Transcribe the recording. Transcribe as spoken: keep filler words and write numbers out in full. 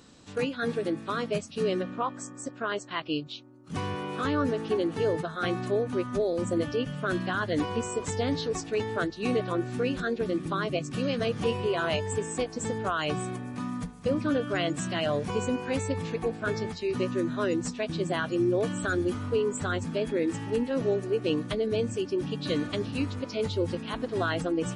three hundred five S Q M approx, surprise package. High on McKinnon Hill behind tall brick walls and a deep front garden, this substantial street front unit on three hundred five S Q M A P P I X is set to surprise. Built on a grand scale, this impressive triple-fronted two-bedroom home stretches out in North Sun with queen-sized bedrooms, window-walled living, an immense eating kitchen, and huge potential to capitalize on this